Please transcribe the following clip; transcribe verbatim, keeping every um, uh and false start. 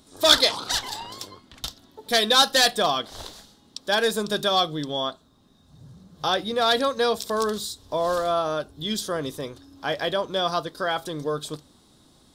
Fuck it! Okay, not that dog. That isn't the dog we want. Uh, you know, I don't know if furs are, uh, used for anything. I, I don't know how the crafting works with